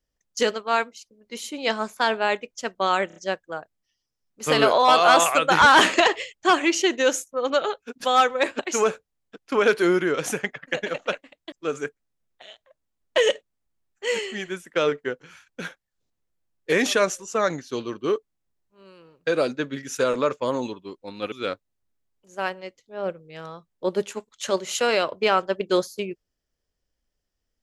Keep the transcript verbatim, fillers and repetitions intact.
Canı varmış gibi düşün ya, hasar verdikçe bağıracaklar. Tabii. Mesela o an Aa aslında diye aa, tahriş ediyorsun onu. Bağırmaya başlıyor. tuva- tuvalet öğürüyor. Sen kakanı yapar. Klozet. Midesi kalkıyor. En Çok. şanslısı hangisi olurdu? Hmm, Herhalde bilgisayarlar falan olurdu onları ya. zannetmiyorum ya. O da çok çalışıyor ya. Bir anda bir dosya